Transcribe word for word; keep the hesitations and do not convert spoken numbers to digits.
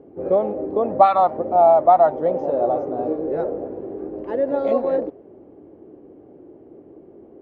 Kun, Kun bought our, uh, bought our drinks uh, last night. Yeah. I didn't know it was...